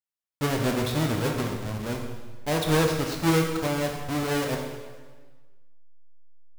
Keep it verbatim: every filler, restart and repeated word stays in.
You have never seen a regular convict, as was the spirit-clad hero of